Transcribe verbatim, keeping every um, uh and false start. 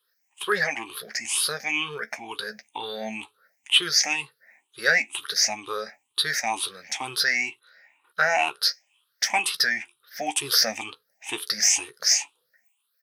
three hundred forty-seven, recorded on Tuesday, the eighth of December two thousand twenty, at twenty-two forty-seven fifty-six.